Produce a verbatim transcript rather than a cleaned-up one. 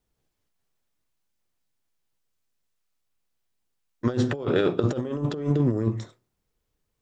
Mas, pô, eu, eu também não tô indo muito.